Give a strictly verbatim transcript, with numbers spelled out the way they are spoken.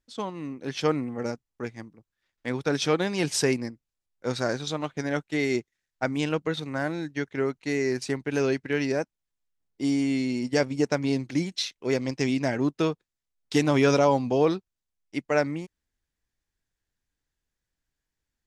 Son el shonen, ¿verdad? Por ejemplo. Me gusta el shonen y el seinen. O sea, esos son los géneros que a mí en lo personal yo creo que siempre le doy prioridad. Y ya vi ya también Bleach, obviamente vi Naruto, quien no vio Dragon Ball. Y para mí